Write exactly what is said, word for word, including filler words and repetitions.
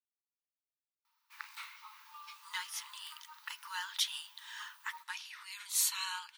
Wnaethon ni ei gweld hi, ac mae hi wir yn sâl